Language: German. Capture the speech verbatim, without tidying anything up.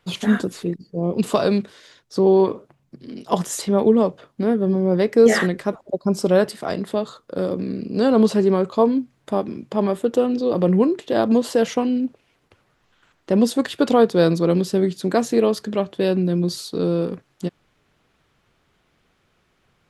Das stimmt tatsächlich, ja. Und vor allem so mh, auch das Thema Urlaub, ne? Wenn man mal weg ist, so Ja, eine Katze, da kannst du relativ einfach, ähm, ne? Da muss halt jemand kommen, paar, paar Mal füttern, so. Aber ein Hund, der muss ja schon, der muss wirklich betreut werden, so. Der muss ja wirklich zum Gassi rausgebracht werden, der muss, äh, ja,